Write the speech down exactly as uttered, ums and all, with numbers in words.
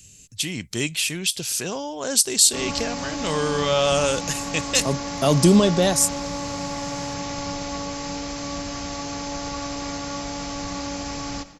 gee, big shoes to fill, as they say, Cameron, or uh... I'll, I'll do my best.